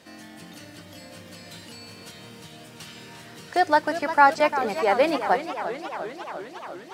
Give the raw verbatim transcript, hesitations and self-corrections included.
Good luck with your project, and if you have any questions,